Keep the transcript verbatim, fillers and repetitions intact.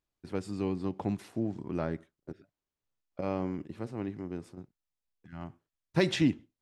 Das weißt du, so, so Kung Fu-like. Ähm, ich weiß aber nicht mehr, wer das ist. Ja. Tai Chi.